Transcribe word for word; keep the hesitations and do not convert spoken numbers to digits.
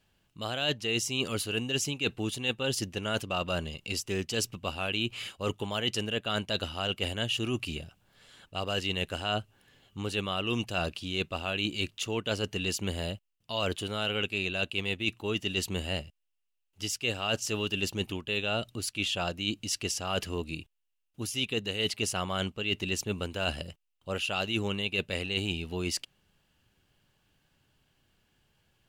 مہاراج جے سنگھ اور سریندر سنگھ کے پوچھنے پر سدھ ناتھ بابا نے اس دلچسپ پہاڑی اور کماری چندرکانتا کا حال کہنا شروع کیا۔ بابا جی نے کہا، مجھے معلوم تھا کہ یہ پہاڑی ایک چھوٹا سا طلسم ہے اور چنار گڑھ کے علاقے میں بھی کوئی طلسم ہے۔ جس کے ہاتھ سے وہ طلسم ٹوٹے گا اس کی شادی اس کے ساتھ ہوگی۔ اسی کے دہیج کے سامان پر یہ طلسم بندھا ہے اور شادی ہونے کے پہلے ہی وہ اس